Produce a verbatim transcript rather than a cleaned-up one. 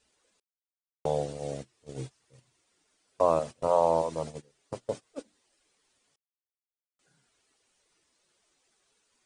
おー、そうですね。はい。ああ、なるほど。